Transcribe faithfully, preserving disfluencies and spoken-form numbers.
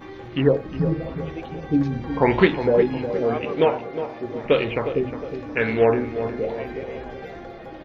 Yeah, yeah. Concrete, very, not, not, not instructions and warning, warning.